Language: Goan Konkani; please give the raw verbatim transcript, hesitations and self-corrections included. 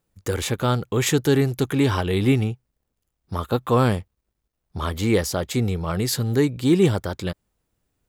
दर्शकान अशे तरेन तकली हालयली न्ही, म्हाका कळ्ळें, म्हाजी येसाची निमाणी संदय गेली हातांतल्यान.